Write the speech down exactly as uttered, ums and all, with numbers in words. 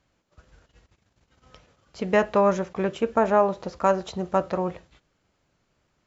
тебя тоже включи пожалуйста сказочный патруль